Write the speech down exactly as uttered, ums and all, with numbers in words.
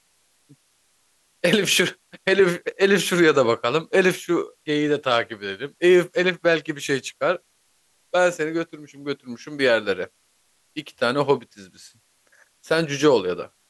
Elif şu Elif Elif şuraya da bakalım. Elif şu geyiği de takip edelim. Elif Elif belki bir şey çıkar. Ben seni götürmüşüm götürmüşüm bir yerlere. İki tane hobbitiz biz. Sen cüce ol ya da.